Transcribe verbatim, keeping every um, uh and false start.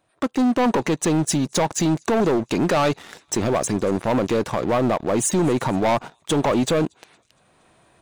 北京當局嘅政治作戰高度警戒。正喺華盛頓訪問嘅台灣立委蕭美琴話：中國已將